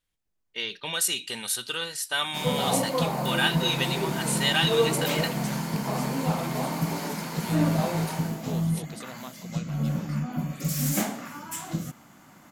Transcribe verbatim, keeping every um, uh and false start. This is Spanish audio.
Eh, ¿cómo así? ¿Que nosotros estamos aquí por algo y venimos a hacer algo en esta vida? O, o que somos más como almas en llamas.